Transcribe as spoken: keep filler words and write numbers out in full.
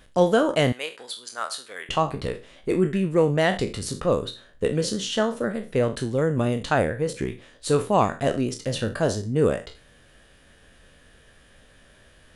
Although Ann Maples was not so very talkative, it would be romantic to suppose that Missus Shelfer had failed to learn my entire history, so far, at least, as her cousin knew it.